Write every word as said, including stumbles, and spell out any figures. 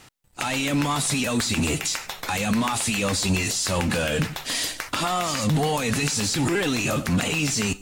I am mafioosing it. I am mafioosing it so good. Oh boy, this is really amazing.